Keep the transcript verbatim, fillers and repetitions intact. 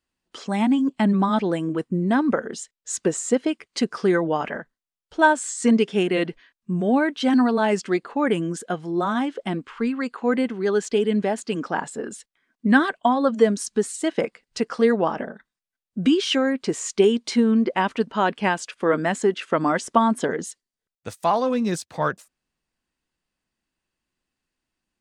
planning and modeling with numbers specific to Clearwater, plus syndicated, more generalized recordings of live and pre-recorded real estate investing classes, not all of them specific to Clearwater. Be sure to stay tuned after the podcast for a message from our sponsors. The following is part